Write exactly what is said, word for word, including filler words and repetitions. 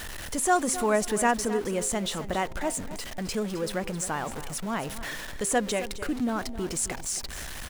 To sell this forest was absolutely essential, but at present, until he was reconciled with his wife, the subject could not be discussed.